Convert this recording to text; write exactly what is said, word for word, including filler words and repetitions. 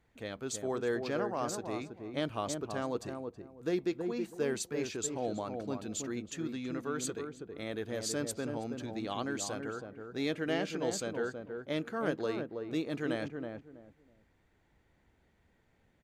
campus for their generosity and hospitality. They bequeathed their spacious home on Clinton Street to the university, and it has since been home to the Honors Center, the International Center, and currently the International